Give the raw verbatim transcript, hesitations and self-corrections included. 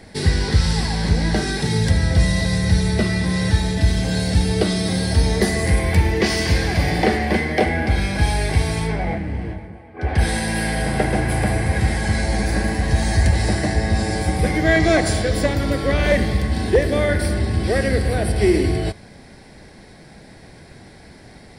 Thank you very much. Next time on the bride, Dave Marks, Ryder McClaskey.